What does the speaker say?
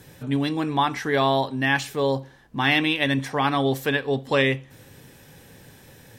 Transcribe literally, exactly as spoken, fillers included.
New England, Montreal, Nashville, Miami, and then Toronto will fin- will play